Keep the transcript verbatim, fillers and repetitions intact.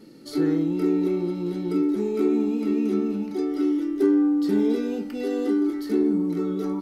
Take it, take it to the Lord.